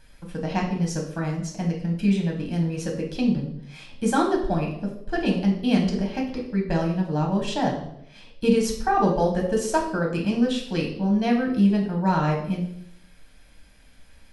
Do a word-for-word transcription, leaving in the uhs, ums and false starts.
for the happiness of France and the confusion of the enemies of the kingdom, is on the point of putting an end to the hectic rebellion of La Rochelle. It is probable that the succor of the English fleet will never even arrive in